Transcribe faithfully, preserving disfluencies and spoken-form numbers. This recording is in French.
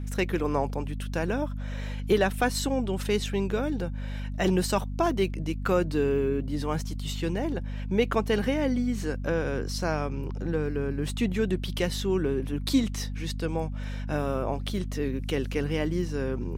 extrait que l'on a entendu tout à l'heure. Et la façon dont Faith Ringgold, elle ne sort pas des, des codes, euh, disons, institutionnels, mais quand elle réalise euh, sa, le, le, le studio de Picasso, le, le kilt, justement, euh, en kilt qu'elle, qu'elle réalise euh,